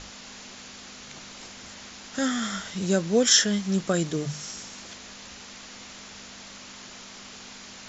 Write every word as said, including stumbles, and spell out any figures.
я больше не пойду